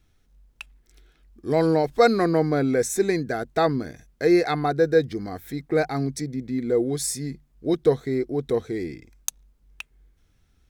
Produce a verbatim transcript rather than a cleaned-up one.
Lɔlɔ̃ ƒe nɔnɔme le cylinder tame eye amadede dzomafi kple aŋutiɖiɖi le wo si wotɔxɛ wotɔxɛ.